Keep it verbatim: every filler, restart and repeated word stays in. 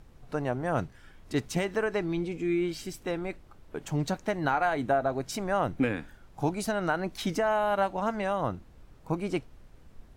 어떠냐면 이제 제대로 된 민주주의 시스템이 정착된 나라이다라고 치면 네. 거기서는 나는 기자라고 하면 거기 이제